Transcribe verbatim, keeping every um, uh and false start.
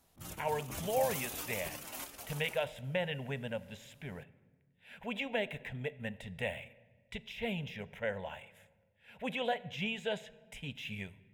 our glorious Dad, to make us men and women of the Spirit. Would you make a commitment today to change your prayer life? Would you let Jesus teach you